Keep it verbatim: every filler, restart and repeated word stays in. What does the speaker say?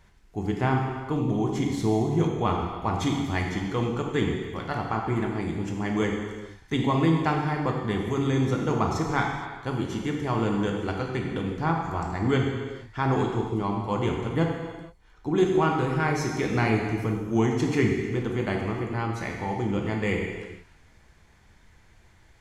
của Việt Nam công bố chỉ số hiệu quả quản trị và hành chính công cấp tỉnh, gọi tắt là pê a pê năm hai nghìn không trăm hai mươi. Tỉnh Quảng Ninh tăng hai bậc để vươn lên dẫn đầu bảng xếp hạng. Các vị trí tiếp theo lần lượt là các tỉnh Đồng Tháp và Thái Nguyên. Hà Nội thuộc nhóm có điểm thấp nhất. Cũng liên quan tới hai sự kiện này thì phần cuối chương trình, biên tập viên Đài Tiếng nói Việt Nam sẽ có bình luận nhan đề